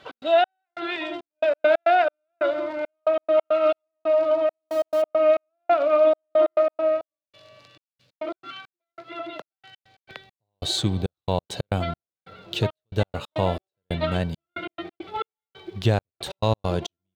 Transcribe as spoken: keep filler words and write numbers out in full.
آسوده خاطرم که تو در خاطر منی، گر تاج